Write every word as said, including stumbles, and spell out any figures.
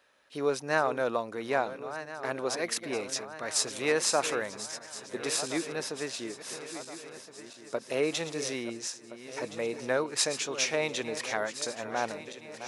He was now no longer young, and was expiating by severe sufferings the dissoluteness of his youth. But age and disease had made no essential change in his character and manner.